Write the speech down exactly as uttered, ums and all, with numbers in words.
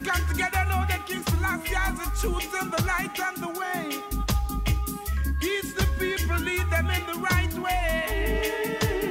Come together now, get King Selassie as the truth and the light and the way. Teach the people, lead them in the right way.